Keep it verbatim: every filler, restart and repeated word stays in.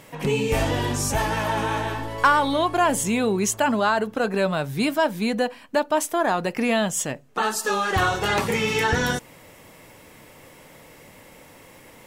Criança. Alô Brasil, está no ar o programa Viva a Vida da Pastoral da Criança. Pastoral da Criança.